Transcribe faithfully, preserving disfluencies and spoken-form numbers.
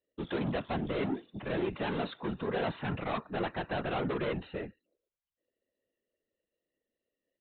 autor independent realitzant l'escultura de Sant Roc de la catedral d'Ourense.